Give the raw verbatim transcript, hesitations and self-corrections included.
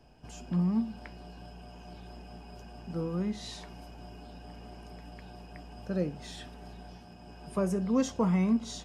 Um, dois, três. Vou fazer duas correntes